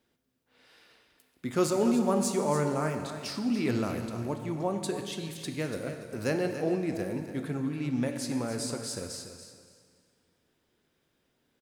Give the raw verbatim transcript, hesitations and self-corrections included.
Because only once you are aligned, truly aligned on what you want to achieve together, then and only then you can really maximize success.